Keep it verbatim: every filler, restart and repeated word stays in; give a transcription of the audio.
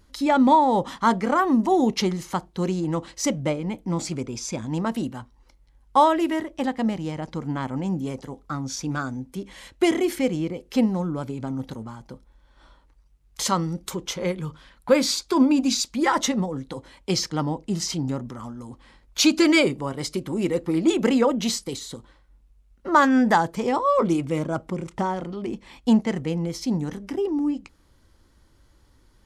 chiamò a gran voce il fattorino, sebbene non si vedesse anima viva. Oliver e la cameriera tornarono indietro ansimanti per riferire che non lo avevano trovato. «Santo cielo, questo mi dispiace molto», esclamò il signor Brownlow. «Ci tenevo a restituire quei libri oggi stesso». «Mandate Oliver a portarli», intervenne il signor Grimwig.